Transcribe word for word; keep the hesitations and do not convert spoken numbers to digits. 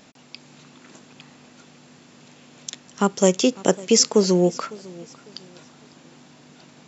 оплатить подписку звук